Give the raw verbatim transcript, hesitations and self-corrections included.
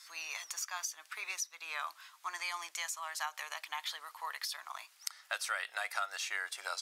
We had discussed in a previous video, one of the only D S L Rs out there that can actually record externally. That's right. Nikon this year, two thousand